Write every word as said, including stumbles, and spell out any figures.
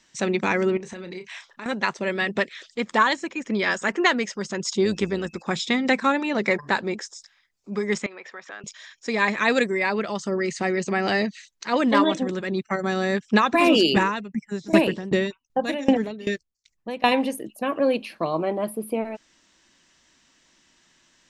seventy-five or living to seventy. I thought that's what I meant. But if that is the case, then yes, I think that makes more sense too, given like the question dichotomy. Like I, that makes what you're saying makes more sense. So yeah, I, I would agree. I would also erase five years of my life. I would not like, want to relive any part of my life. Not because right. it's bad, but because it's just right. like redundant. That's like it's redundant. Like I'm just, it's not really trauma necessarily.